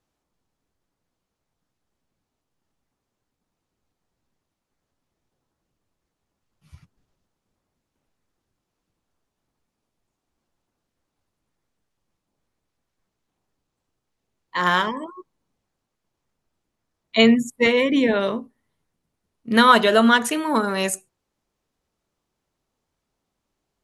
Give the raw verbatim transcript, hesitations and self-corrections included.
Ah, ¿en serio? No, yo lo máximo es